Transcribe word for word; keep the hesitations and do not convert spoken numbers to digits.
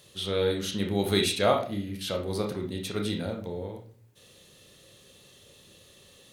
że już nie było wyjścia i trzeba było zatrudnić rodzinę, bo